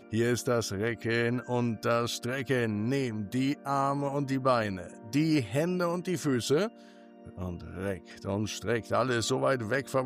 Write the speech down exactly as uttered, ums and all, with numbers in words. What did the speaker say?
Hier ist das Recken und das Strecken. Nehmt die Arme und die Beine, die Hände und die Füße und reckt und streckt alles so weit weg vom